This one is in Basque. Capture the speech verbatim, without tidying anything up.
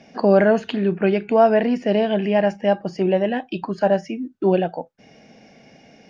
Errauskilu proiektua berriz ere geldiaraztea posible dela ikusarazi duelako.